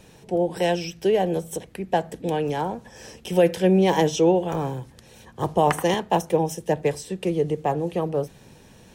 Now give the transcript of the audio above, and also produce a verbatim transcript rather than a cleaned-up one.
pour rajouter à notre circuit patrimonial qui va être remis à jour en, en passant parce qu'on s'est aperçu qu'il y a des panneaux qui ont besoin